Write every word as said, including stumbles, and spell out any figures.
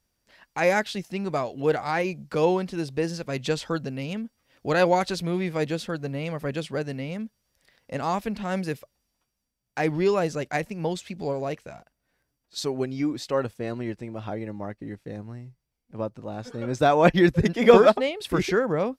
I actually think about, would I go into this business if I just heard the name? Would I watch this movie if I just heard the name or if I just read the name? And oftentimes, if I realize, like, I think most people are like that. So when you start a family, you're thinking about how you're going to market your family? About the last name? Is that what you're thinking about? First names? For sure, bro.